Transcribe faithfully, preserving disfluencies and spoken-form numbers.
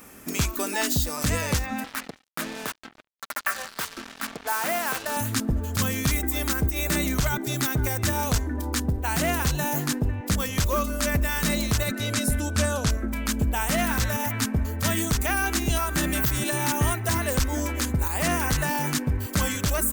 Me connection, yeah. La ala, when you eating my thing and you rapping my kettle. La ala, when you go red down and you taking me stupid. La ala, when you carry me on, make me feel like I want to move. La ala, when you twist